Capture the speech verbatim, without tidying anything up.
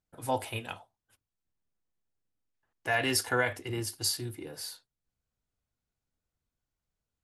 volcano. That is correct. It is Vesuvius.